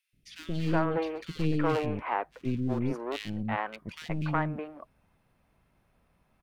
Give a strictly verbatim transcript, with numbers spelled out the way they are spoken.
Curly, curly head, woody roots, and a climbing